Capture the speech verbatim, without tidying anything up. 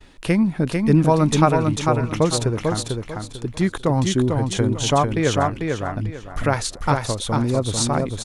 King had King involuntarily drawn close to the Count. The, Count. the Duke d'Anjou had turned sharply around and pressed Athos on the other side.